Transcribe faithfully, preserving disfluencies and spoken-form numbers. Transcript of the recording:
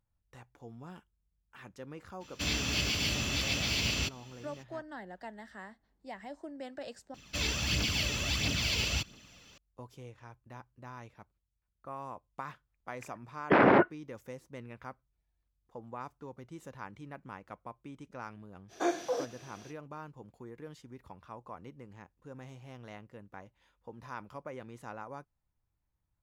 แต่ผมว่าอาจจะไม่เข้ากับลองเลยนะรบกวนหน่อยแล้วกันนะคะอยากให้คุณเบนซ์ไป explore โอเคครับได้ได้ครับก็ปะไปสัมภาษณ์ป๊อปปี้เดอะเฟสเบนกันครับผมวาร์ปตัวไปที่สถานที่นัดหมายกับป๊อปปี้ที่กลางเมืองก่อนจะถามเรื่องบ้านผมคุยเรื่องชีวิตของเขาก่อนนิดนึงฮะเพื่อไม่ให้แห้งแล้งเกินไปผมถามเขาไปอย่างมีสาระว่า